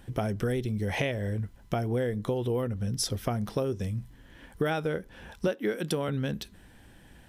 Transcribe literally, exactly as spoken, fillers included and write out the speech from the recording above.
by braiding your hair and by wearing gold ornaments or fine clothing. Rather, let your adornment